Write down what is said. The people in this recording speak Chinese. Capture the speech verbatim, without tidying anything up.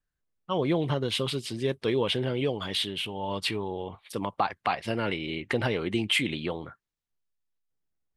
那我用它的时候是直接怼我身上用，还是说就怎么摆摆在那里，跟它有一定距离用呢？